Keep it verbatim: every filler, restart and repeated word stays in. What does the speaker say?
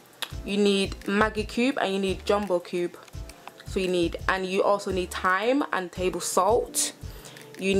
you need Maggi cube and you need jumbo cube. So you need, and you also need thyme and table salt. You